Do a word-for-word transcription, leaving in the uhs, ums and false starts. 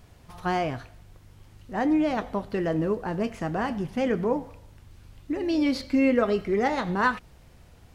Frère. L'annulaire porte l'anneau, avec sa bague il fait le beau. Le minuscule auriculaire marche.